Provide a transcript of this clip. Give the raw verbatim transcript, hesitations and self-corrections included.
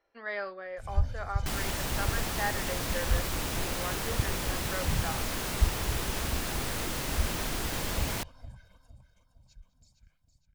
Railway also operates a summer Saturday service between London and Pembroke Dock.